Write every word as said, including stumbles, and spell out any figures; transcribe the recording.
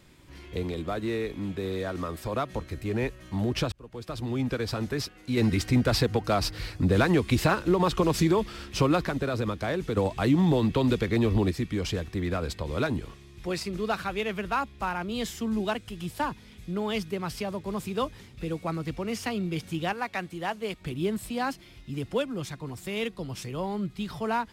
en el Valle de Almanzora, porque tiene muchas propuestas muy interesantes y en distintas épocas del año. Quizá lo más conocido son las canteras de Macael, pero hay un montón de pequeños municipios y actividades todo el año. Pues sin duda, Javier, es verdad, para mí es un lugar que quizá no es demasiado conocido, pero cuando te pones a investigar la cantidad de experiencias y de pueblos a conocer, como Serón, Tíjola